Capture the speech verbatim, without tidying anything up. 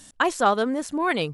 I saw them this morning.